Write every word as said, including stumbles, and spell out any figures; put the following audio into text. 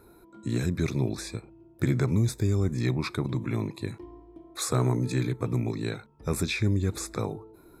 Я обернулся. Передо мной стояла девушка в дубленке. В самом деле, подумал я, а зачем я встал?